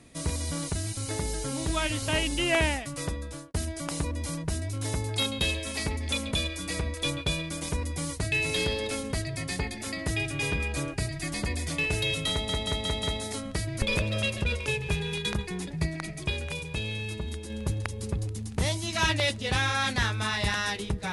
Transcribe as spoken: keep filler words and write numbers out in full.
Mungu anisaidie. Nenjigane tirana